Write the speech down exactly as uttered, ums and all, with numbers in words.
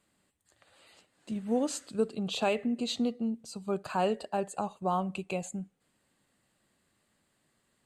Die Wurst wird in Scheiben geschnitten, sowohl kalt als auch warm gegessen.